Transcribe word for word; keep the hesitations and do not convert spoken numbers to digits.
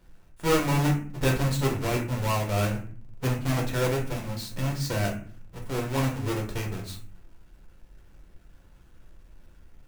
For a moment, Declan stood white and wild-eyed, then became a terrible faintness, and he sat before one of the little tables.